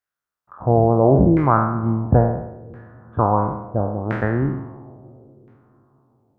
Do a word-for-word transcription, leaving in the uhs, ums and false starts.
何老師問二隻在油麻地